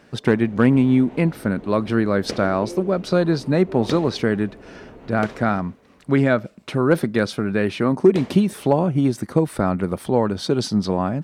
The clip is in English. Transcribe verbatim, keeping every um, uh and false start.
Illustrated, bringing you infinite luxury lifestyles. The website is naples illustrated dot com. We have terrific guests for today's show, including Keith Flaugh. He is the co-founder of the Florida Citizens Alliance.